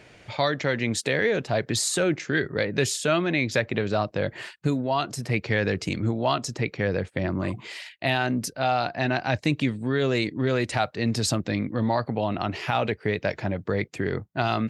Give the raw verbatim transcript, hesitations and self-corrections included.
hard charging stereotype is so true, right? There's so many executives out there who want to take care of their team, who want to take care of their family. And uh, and I think you've really, really tapped into something remarkable on, on how to create that kind of breakthrough. Um,